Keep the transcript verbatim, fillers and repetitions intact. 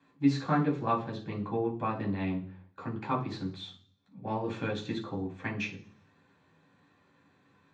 This kind of love has been called by the name concupiscence, while the first is called friendship.